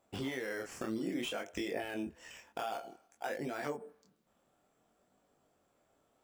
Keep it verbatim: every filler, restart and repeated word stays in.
hear from you, Shakti, and uh, I, you know, I hope